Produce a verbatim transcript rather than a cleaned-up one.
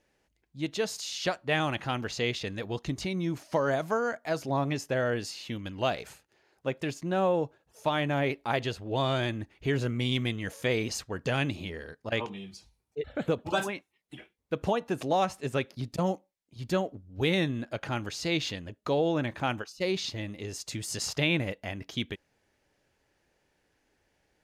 you just shut down a conversation that will continue forever as long as there is human life. Like, there's no finite, I just won, here's a meme in your face, we're done here. Like, oh, memes. It, the well, point yeah. the point that's lost is, like, you don't you don't win a conversation. The goal in a conversation is to sustain it and keep it